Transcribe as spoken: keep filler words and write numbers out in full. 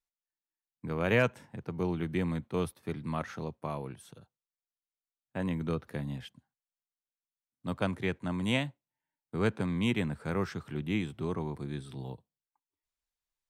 Говорят, это был любимый тост фельдмаршала Паульса. Анекдот, конечно. Но конкретно мне в этом мире на хороших людей здорово повезло.